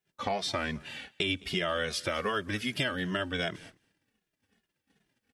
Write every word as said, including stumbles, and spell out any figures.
call sign A P R S dot org. But if you can't remember that,